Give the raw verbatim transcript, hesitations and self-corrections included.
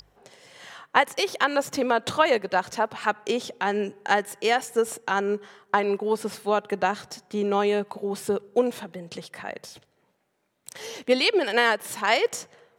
Als ich an das Thema Treue gedacht habe, habe ich an, als erstes an ein großes Wort gedacht, die neue große Unverbindlichkeit. Wir leben in einer Zeit,